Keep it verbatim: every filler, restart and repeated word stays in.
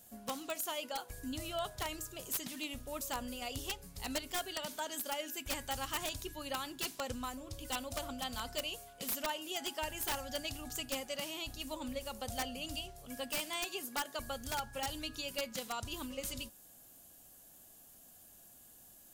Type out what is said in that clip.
बम बरसाएगा, New York times में इससे जुड़ी रिपोर्ट सामने आई है। अमेरिका भी लगातार इजराइल से कहता रहा है कि वो ईरान के परमाणु ठिकानों पर हमला ना करे। इजरायली अधिकारी सार्वजनिक रूप से कहते रहे हैं कि वो हमले का बदला लेंगे। उनका कहना है कि इस बार का बदला अप्रैल में किए गए जवाबी हमले से भी